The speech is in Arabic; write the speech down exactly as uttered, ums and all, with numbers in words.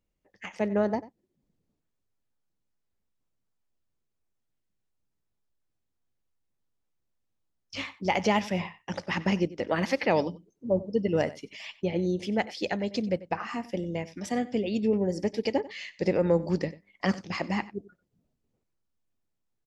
عارفة النوع ده؟ لا دي عارفاها، انا كنت بحبها جدا، وعلى فكره والله موجوده دلوقتي. يعني في م- في اماكن بتباعها في ال... في- مثلا في العيد والمناسبات وكده، بتبقى موجوده. انا كنت بحبها قوي.